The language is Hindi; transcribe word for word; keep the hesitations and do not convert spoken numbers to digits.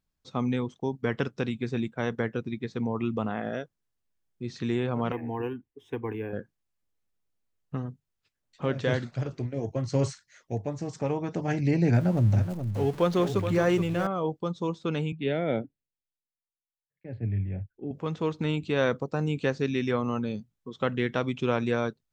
हमने उसको बेटर तरीके से लिखा है, बेटर तरीके से मॉडल बनाया है, इसलिए हमारा बढ़िया है फिर। मॉडल उससे बढ़िया है। हाँ। और अच्छा फिर चैट कर, तुमने ओपन सोर्स, ओपन सोर्स करोगे तो भाई ले लेगा ना बंदा। ओपन सोर्स तो ओपन किया सोर्स ही तो नहीं ना, किया, ओपन सोर्स तो नहीं किया। कैसे ले लिया? ओपन सोर्स नहीं किया है, पता नहीं कैसे ले लिया उन्होंने। उसका डेटा भी चुरा लिया,